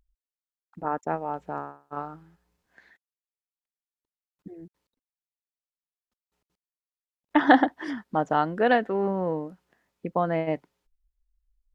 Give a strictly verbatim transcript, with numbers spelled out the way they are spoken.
맞아, 맞아. 음, 맞아. 안 그래도 이번에